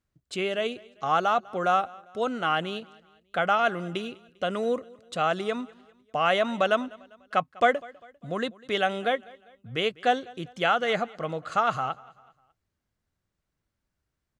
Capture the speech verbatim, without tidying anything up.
चेरै, आलाप्पुळा, पोन्नानी, कडालुण्डी, तनूर्, चालियम्, पायम्बलम्, कप्पड्, मुळिप्पिलङ्गड्, बेकल इत्यादयः प्रमुखाः।